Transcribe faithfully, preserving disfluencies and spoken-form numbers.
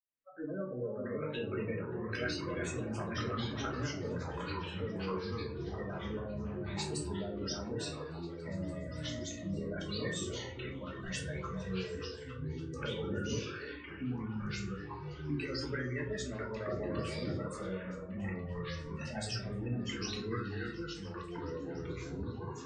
El primero, un clásico de cine famoso de los años. El avión estrellado de la mesa de las dos, que bueno, está ahí como revolviendo. Y que los supervivientes, no recuerdo cuántos fueron, pero fueron decenas de supervivientes los que